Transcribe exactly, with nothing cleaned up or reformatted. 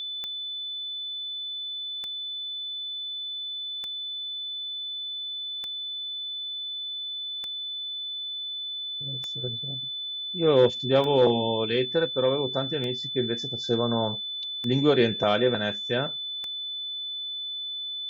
Eh, sì, sì. Io studiavo lettere, però avevo tanti amici che invece facevano lingue orientali a Venezia